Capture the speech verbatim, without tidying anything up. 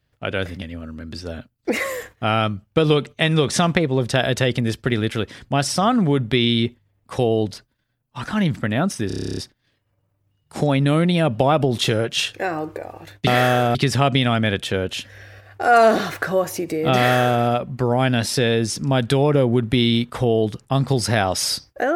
I don't think anyone remembers that. um, but look, and look, some people have ta- are taken this pretty literally. My son would be called, I can't even pronounce this, Koinonia Bible Church. Oh, God. Uh, because hubby and I met at church. Oh, of course you did. Uh, Bryna says, my daughter would be called Uncle's House. Oh.